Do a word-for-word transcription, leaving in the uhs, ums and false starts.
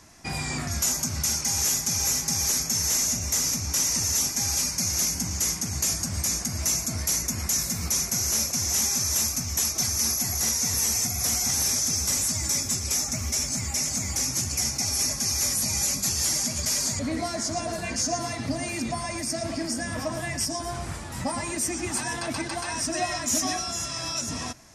If you'd like to have the next slide, please buy your tokens now for the next one. Buy your tickets now if you'd like to ride. Come on.